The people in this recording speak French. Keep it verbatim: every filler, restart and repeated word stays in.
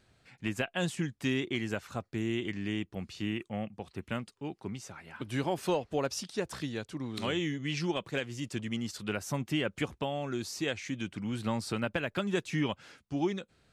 les a insultés et les a frappés. Et les pompiers ont porté plainte au commissariat. Du renfort pour la psychiatrie à Toulouse. Oui, huit jours après la visite du ministre de la Santé à Purpan, le C H U de Toulouse lance un appel à candidature pour une